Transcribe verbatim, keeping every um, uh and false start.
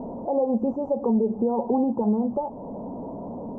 El edificio se convirtió únicamente